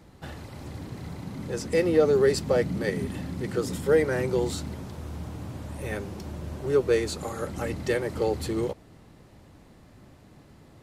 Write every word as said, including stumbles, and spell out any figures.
as any other race bike made, because the frame angles and wheelbase are identical to